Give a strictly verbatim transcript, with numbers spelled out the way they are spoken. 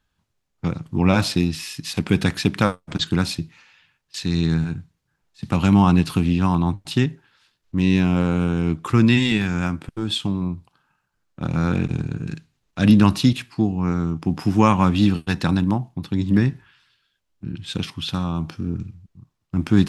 Voilà. Bon, là, c'est, c'est- ça peut être acceptable parce que là, c'est, c'est, euh, c'est pas vraiment un être vivant en entier, mais euh, cloner euh, un peu son euh, à l'identique pour euh, pour pouvoir vivre éternellement entre guillemets, euh, ça, je trouve ça un peu un peu